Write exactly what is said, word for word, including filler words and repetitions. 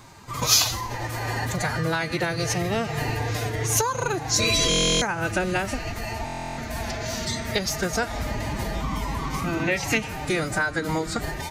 घाम लागिरहेको छैन सर हावा चलिरहेको छ यस्तो छ लेट्स सी के हुन्छ आजको मौसम